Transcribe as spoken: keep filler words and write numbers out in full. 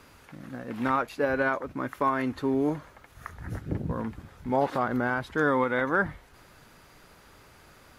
And I had notched that out with my fine tool, or multi-master or whatever.